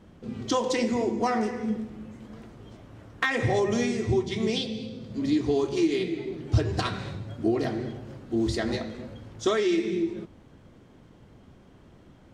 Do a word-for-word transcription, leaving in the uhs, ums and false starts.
做政府我爱互类互人民，毋是互伊的朋党无聊有商量，所以。